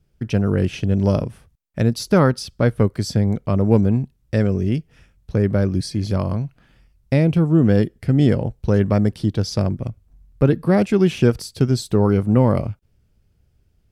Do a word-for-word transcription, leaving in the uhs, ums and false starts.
regeneration and love. And it starts by focusing on a woman, Emily, played by Lucy Zhang, and her roommate, Camille, played by Makita Samba. But it gradually shifts to the story of Nora.